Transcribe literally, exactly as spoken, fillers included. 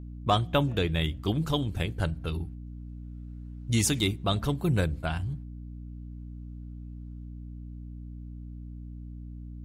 bạn trong đời này cũng không thể thành tựu. Vì sao vậy? Bạn không có nền tảng.